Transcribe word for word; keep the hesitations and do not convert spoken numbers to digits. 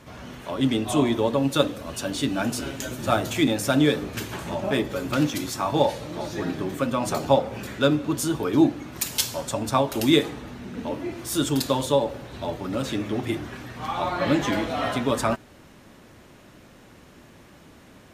哦，一名住于罗东镇哦陈姓男子，在去年三月哦被本分局查获哦混毒分装厂后，仍不知悔悟，哦重操毒业，哦四处兜售哦混合型毒品，哦本分局经过长。